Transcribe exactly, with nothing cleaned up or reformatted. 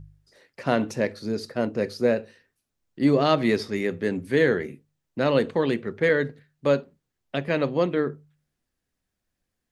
context this, context that. You obviously have been very, not only poorly prepared, but I kind of wonder,